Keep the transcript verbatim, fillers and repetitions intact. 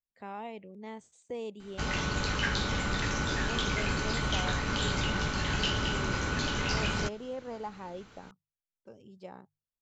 acaba de ver una serie, entonces estaba aquí, eh, una serie relajadita to- y ya.